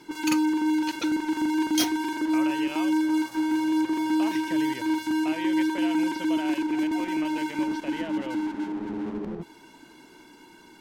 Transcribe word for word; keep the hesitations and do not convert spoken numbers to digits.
Ahora ha llegado. ¡Ay, qué alivio! Ha habido que esperar mucho para el primer podio, más de lo que me gustaría, pero